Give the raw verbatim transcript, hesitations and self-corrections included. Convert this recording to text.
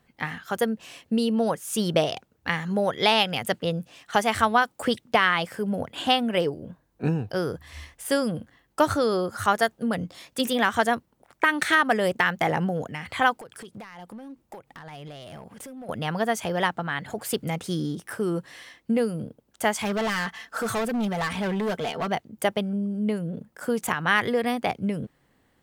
อ่าเขาจะมีโหมดสี่แบบอ่าโหมดแรกเนี่ยจะเป็นเขาใช้คำว่า quick dye คือโหมดแห้งเร็วเออซึ่งก็คือเขาจะเหมือนจริงๆแล้วเขาจะตั้งค่ามาเลยตามแต่ละโหมดนะถ้าเรากด quick dye เราก็ไม่ต้องกดอะไรแล้วซึ่งโหมดเนี้ยมันก็จะใช้เวลาประมาณหกสิบนาทีคือหนึ่งจะใช้เวลาคือเขาจะมีเวลาให้เราเลือกแหละว่าแบบจะเป็นหนึ่งคือสามารถเลือกได้ตั้งแต่หนึ่ง